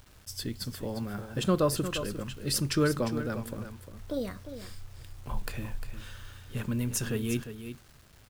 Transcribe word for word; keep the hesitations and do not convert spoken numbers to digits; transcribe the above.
das Zeug zum Vornehmen. Hast du noch das aufgeschrieben? Ist es um die Schule gegangen in dem Fall? Ja. Okay, okay. Ja, man nimmt sich ja jeden